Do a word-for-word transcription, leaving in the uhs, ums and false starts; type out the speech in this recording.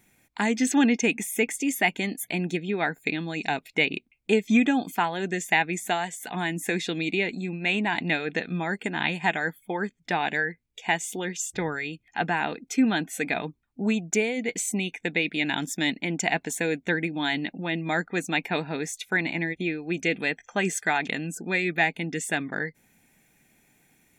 I just want to take sixty seconds and give you our family update. If you don't follow the Savvy Sauce on social media, you may not know that Mark and I had our fourth daughter, Kessler Story, about two months ago. We did sneak the baby announcement into episode thirty-one when Mark was my co-host for an interview we did with Clay Scroggins way back in December.